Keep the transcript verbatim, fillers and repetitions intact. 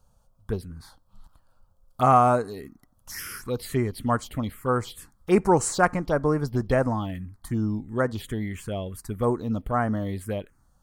business. Uh, let's see. It's March twenty-first. April second, I believe, is the deadline to register yourselves to vote in the primaries that